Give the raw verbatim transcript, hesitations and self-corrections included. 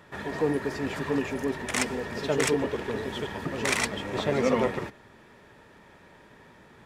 Полковник Касевич, виконуючий обов'язки командира. Начальник Садовкер.